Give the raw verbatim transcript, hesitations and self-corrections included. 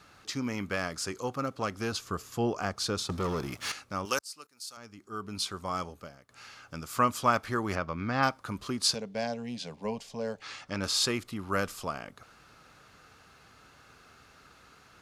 Two main bags. They open up like this for full accessibility. Now let's look inside the Urban Survival bag. In the front flap here we have a map, complete set of batteries, a road flare, and a safety red flag.